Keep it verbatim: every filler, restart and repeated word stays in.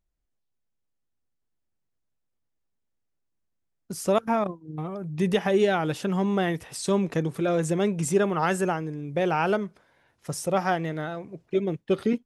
الصراحة دي دي حقيقة، علشان هم يعني تحسهم كانوا في الأول زمان جزيرة منعزلة عن باقي العالم. فالصراحة يعني أنا أوكي منطقي.